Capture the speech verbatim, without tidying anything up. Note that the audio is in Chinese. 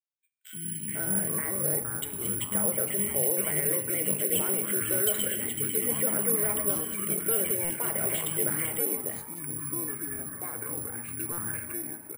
呃，拿那个找个小针头，反正类似那种的，就往里注射热水进去，其实主要就是让那个堵塞的地方化掉呗，对吧？是这意思。堵塞的地方化掉呗，对吧？是这意思。